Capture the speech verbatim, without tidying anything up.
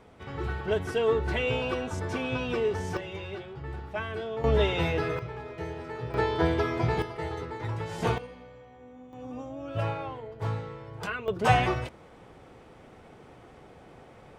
Blood so taints tea is said, final letter. So long, I'm a black